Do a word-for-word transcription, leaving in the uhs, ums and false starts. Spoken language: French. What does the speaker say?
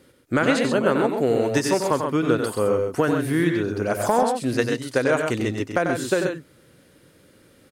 Marie, j'aimerais maintenant qu'on décentre un peu notre point de vue de, de la France. Tu nous as dit tout à l'heure qu'elle n'était pas le seul